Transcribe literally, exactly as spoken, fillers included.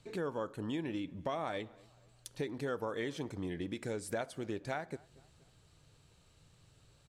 take care of our community by taking care of our Asian community, because that's where the attack is.